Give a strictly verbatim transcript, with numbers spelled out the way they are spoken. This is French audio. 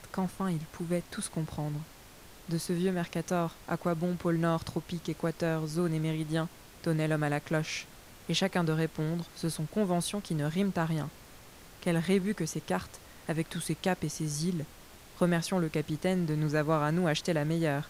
qu'enfin ils pouvaient tous comprendre. De ce vieux Mercator, à quoi bon pôle Nord, tropique, équateur, zone et méridien, tonnait l'homme à la cloche, et chacun de répondre, ce sont conventions qui ne riment à rien. Quel rébut que ces cartes, avec tous ces caps et ces îles. Remercions le capitaine de nous avoir à nous acheté la meilleure,